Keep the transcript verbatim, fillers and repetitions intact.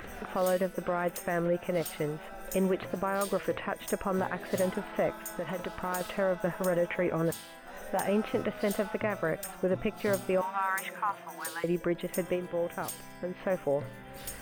followed of the bride's family connections, in which the biographer touched upon the accident of sex that had deprived her of the hereditary honour. The ancient descent of the Gavericks, with a picture of the old Irish castle where Lady Bridget had been brought up, and so forth.